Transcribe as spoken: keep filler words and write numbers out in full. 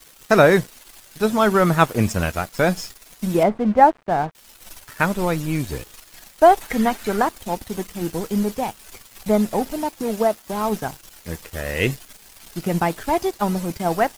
Hello. Does my room have internet access? Yes, it does, sir. How do I use it? First, connect your laptop to the cable in the desk. Then open up your web browser. Okay. You can buy credit on the hotel website